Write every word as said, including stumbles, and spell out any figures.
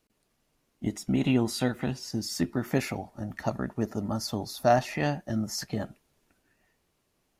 Its medial surface is superficial and covered with the muscles fascia and the skin.